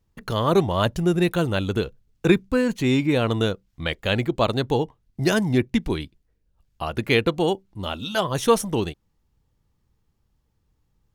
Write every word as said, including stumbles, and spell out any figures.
Car മാറ്റുന്നതിനേക്കാൾ നല്ലത് repair ചെയ്യുകയാണെന്ന് mechanic പറഞ്ഞപ്പോ ഞാൻ ഞെട്ടിപ്പോയി. അത് കേട്ടപ്പോ നല്ല ആശ്വാസം തോന്നി.